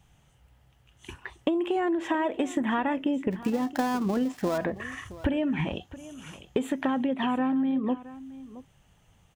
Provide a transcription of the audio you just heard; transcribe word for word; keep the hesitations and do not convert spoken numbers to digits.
इनके अनुसार इस धारा की कृतियां का मूल स्वर प्रेम है। इस काव्य धारा में मुख्य